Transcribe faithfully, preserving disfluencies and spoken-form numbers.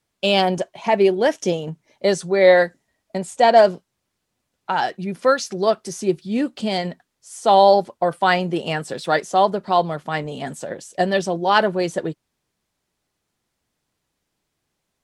And heavy lifting is where instead of uh, you first look to see if you can solve or find the answers, right? Solve the problem or find the answers. And there's a lot of ways that we